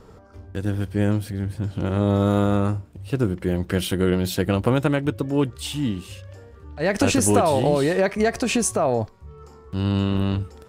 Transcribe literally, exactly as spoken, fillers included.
Kiedy wypiłem... Eee, kiedy wypiłem pierwszego Grim Shake'a? No pamiętam jakby to było dziś. A jak to Ale się to stało? O, jak, jak to się stało? Mm,